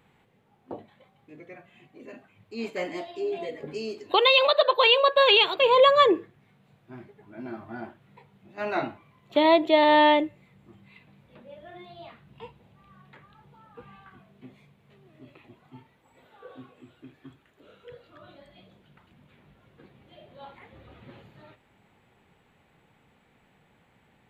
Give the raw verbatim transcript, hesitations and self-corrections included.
Isan at isan at isan. Kung na yung mata ba ko yung mata, yung okay halangan. Ha, wala na ha. Saan lang? Jajan.